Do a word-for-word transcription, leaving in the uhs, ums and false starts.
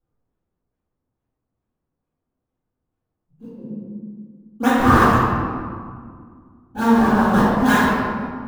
มัทฉะอ่ามัทฉะ